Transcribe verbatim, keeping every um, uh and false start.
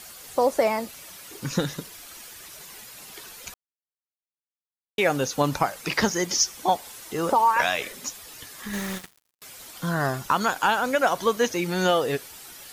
Full sand. Here on this one part because it just won't do it Thought. right. Uh, I'm not. I, I'm gonna upload this even though it.